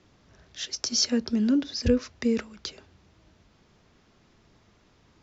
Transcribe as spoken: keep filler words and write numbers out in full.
шестьдесят минут взрыв в бейруте